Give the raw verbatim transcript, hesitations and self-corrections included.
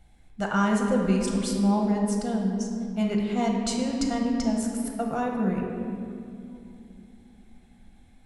The eyes of the beast were small red stones, and it had two tiny tusks of ivory.